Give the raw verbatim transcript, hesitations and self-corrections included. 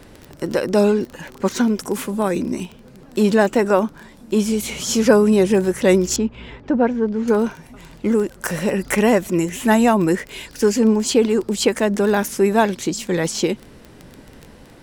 do, do początków wojny. I dlatego i ci żołnierze wyklęci to bardzo dużo krewnych, znajomych, którzy musieli uciekać do lasu i walczyć w lesie.